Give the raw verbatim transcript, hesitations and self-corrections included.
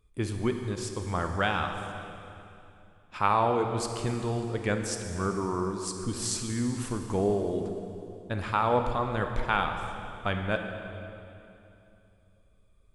is witness of my wrath, how it was kindled against murderers who slew for gold, and how upon their path I met